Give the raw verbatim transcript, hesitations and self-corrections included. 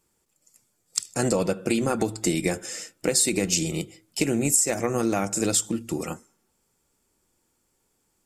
Andò dapprima a bottega presso i Gagini, che lo iniziarono all'arte della scultura.